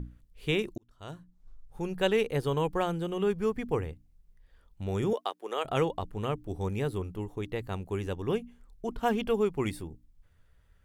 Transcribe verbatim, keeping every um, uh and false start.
সেই উৎসাহ সোনকালেই এজনৰ পৰা আনজনলৈ বিয়পি পৰে! ময়ো আপোনাৰ আৰু আপোনাৰ পোহনীয়া জন্তুৰ সৈতে কাম কৰি যাবলৈ উৎসাহিত হৈ পৰিছোঁ!